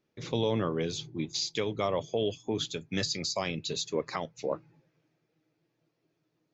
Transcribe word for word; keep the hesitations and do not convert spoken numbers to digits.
rightful owner is, we've still got a whole host of missing scientists to account for.